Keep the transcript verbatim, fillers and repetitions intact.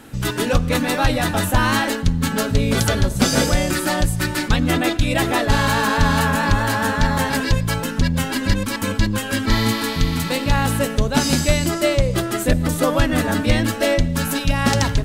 Lo que me vaya a pasar, nos dicen los sinvergüenzas, mañana hay que ir a jalar. Véngase toda mi gente, se puso bueno el ambiente.